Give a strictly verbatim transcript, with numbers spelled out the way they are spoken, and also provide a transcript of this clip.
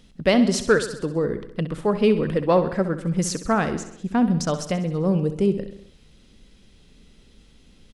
The band dispersed at the word, and before Hayward had well recovered from his surprise, he found himself standing alone with David.